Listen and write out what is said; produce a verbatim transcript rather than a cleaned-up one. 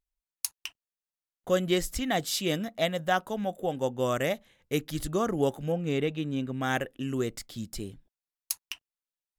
Conjestina Chieng en dhako mokwongo gore e kit goruok mong'ere gi nying mar lwet kite.